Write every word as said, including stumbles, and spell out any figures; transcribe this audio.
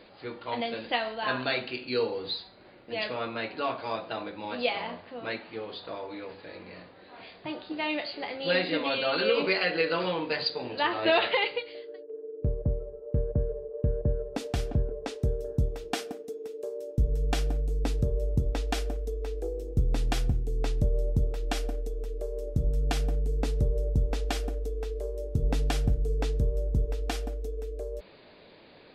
feel confident, and, then sell that. and make it yours. And yeah. try and make, like I've done with my yeah, style, make your style your thing, yeah. Thank you very much for letting me Pleasure, my darling. A little bit ad-lib, I'm on best form today. That's alright.